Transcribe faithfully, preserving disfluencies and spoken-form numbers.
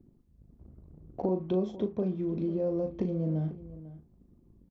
код доступа юлия латынина